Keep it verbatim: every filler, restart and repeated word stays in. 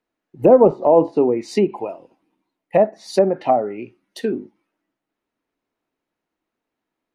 There was also a sequel, Pet Sematary two.